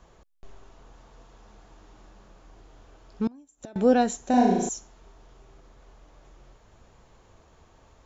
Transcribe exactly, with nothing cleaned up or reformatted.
мы с тобой расстались